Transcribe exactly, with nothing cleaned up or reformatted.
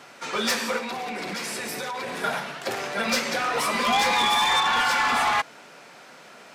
But live for the moment, make sense, don't it? Now make dollars, make